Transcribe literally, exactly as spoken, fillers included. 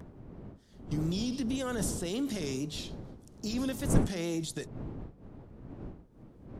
You need to be on the same page, even if it's a page that